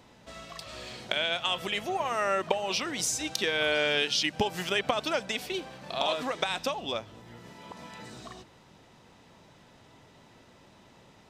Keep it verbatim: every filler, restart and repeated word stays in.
Euh, en voulez-vous un bon jeu ici que euh, j'ai pas vu venir partout dans le défi? Uh, Ogre Battle.